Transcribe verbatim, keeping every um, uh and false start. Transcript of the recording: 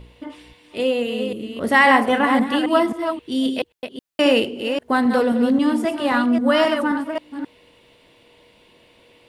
eh, o sea, las guerras antiguas, y eh, eh, cuando los niños se quedan huérfanos,